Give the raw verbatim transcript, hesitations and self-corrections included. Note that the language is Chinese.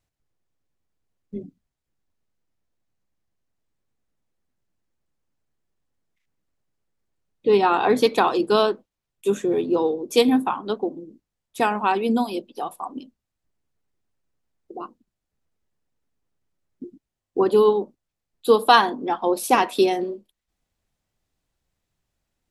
嗯对呀，而且找一个就是有健身房的公寓，这样的话运动也比较方便，对吧？我就做饭，然后夏天